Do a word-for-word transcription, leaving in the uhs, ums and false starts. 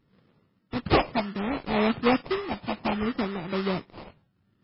Apart from that, I was working at performance and not the words.